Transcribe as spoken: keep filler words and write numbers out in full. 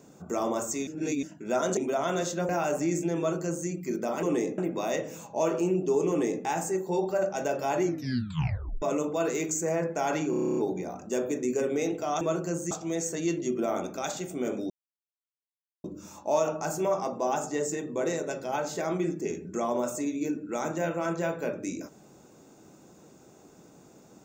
Drama serial Ranjha Imran Ashraf अजीज ने मरकजी किरदारों ने निभाए और इन दोनों ने ऐसे खोकर अदाकारी की वालों पर एक शहर तारी हो गया, जबकि दीगर मेन का मरकजी में सैयद जिब्रान, काशिफ महमूद और अस्मा अब्बास जैसे बड़े अदाकार शामिल थे। ड्रामा सीरियल रांझा रांझा कर दिया।